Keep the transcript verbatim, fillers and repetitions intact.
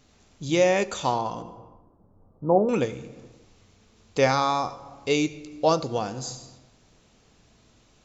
也看lonely. There are eight odd ones.